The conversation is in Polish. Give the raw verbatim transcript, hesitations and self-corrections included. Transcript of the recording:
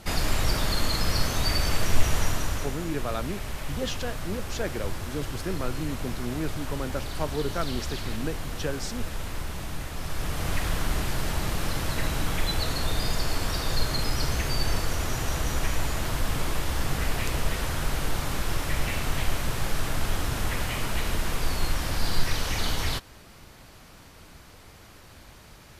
rywalami jeszcze nie przegrał. W związku z tym Maldini kontynuuje swój komentarz: faworytami jesteśmy my i Chelsea.